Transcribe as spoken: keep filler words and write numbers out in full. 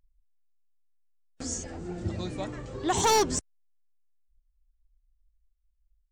الخبز.